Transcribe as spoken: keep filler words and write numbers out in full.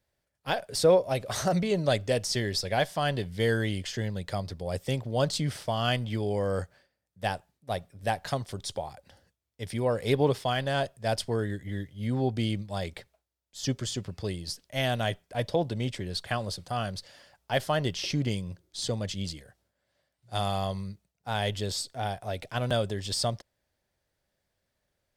I so like I'm being like dead serious. Like I find it very extremely comfortable. I think once you find your that like that comfort spot, if you are able to find that, that's where you're, you're you will be like super super pleased. And I I told Dimitri this countless of times. I find it shooting so much easier. Um, I just uh, like I don't know. There's just something.